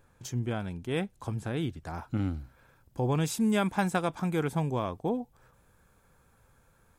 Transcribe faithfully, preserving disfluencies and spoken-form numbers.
준비하는 게 검사의 일이다. 음. 법원은 심리한 판사가 판결을 선고하고